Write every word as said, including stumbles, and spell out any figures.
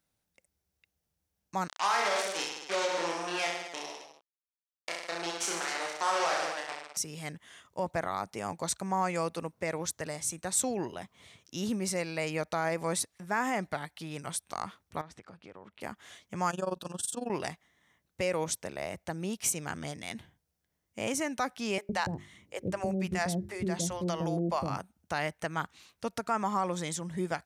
mä oon aidosti joutunut miettimään, että miksi mä en haluaisi mennä siihen operaatioon, koska mä oon joutunut perustelemaan sitä sulle, ihmiselle, jota ei voisi vähempää kiinnostaa plastikkakirurgia. Ja mä oon joutunut sulle perustelemaan, että miksi mä menen. Ei sen takia, että, että mun pitäisi pyytää sulta lupaa, tai että mä, totta kai mä halusin sun hyvä,